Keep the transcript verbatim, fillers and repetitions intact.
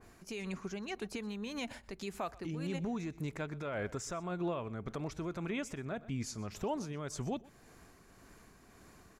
Детей у них уже нету, тем не менее, такие факты и были. И не будет никогда, это самое главное, потому что в этом реестре написано, что он занимается вот...